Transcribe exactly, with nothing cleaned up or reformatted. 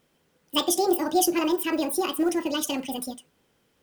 Seit Bestehen des Europäischen Parlaments haben wir uns hier als Motor für Gleichstellung präsentiert.